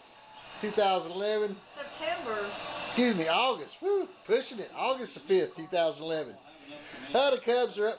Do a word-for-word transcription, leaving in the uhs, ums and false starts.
two thousand eleven. September. Excuse me, August. Woo, pushing it. August the fifth, two thousand eleven. Uh, the Cubs are up